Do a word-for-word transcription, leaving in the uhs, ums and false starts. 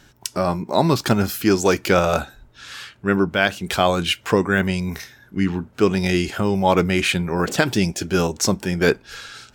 Um, almost kind of feels like, uh, remember back in college programming, we were building a home automation or attempting to build something that